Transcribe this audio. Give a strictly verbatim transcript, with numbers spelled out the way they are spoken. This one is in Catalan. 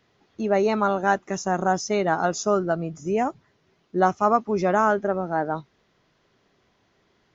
I veiem el gat que s'arrecera al sol de migdia, la fava pujarà altra vegada.